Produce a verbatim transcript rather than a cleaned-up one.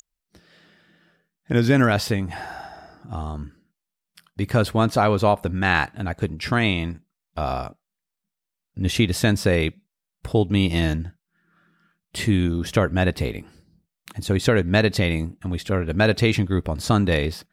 And it was interesting um, because once I was off the mat and I couldn't train, uh, Nishida Sensei pulled me in to start meditating. And so he started meditating, and we started a meditation group on Sundays.